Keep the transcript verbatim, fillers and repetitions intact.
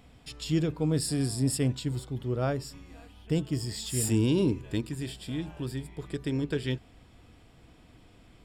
tira como esses incentivos culturais têm que existir. Sim, né? Tem que existir, inclusive porque tem muita gente